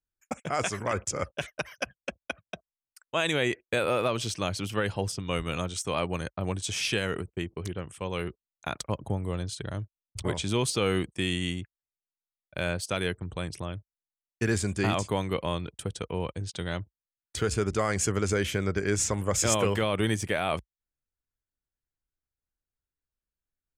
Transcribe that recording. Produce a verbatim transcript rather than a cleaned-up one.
as a writer. Well, anyway, uh, that was just nice. It was a very wholesome moment, and I just thought I wanted I wanted to share it with people who don't follow at Okwonga on Instagram, which oh. is also the uh, Stadio complaints line. It is indeed. At Okwonga on Twitter or Instagram. Twitter, the dying civilization that it is. Some of us are oh, still... Oh, God, we need to get out of